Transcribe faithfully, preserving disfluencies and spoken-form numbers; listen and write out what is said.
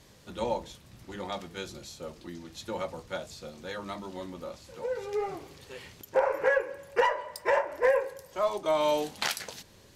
The dogs, we don't have a business, so we would still have our pets. So they are number one with us, dogs. Togo.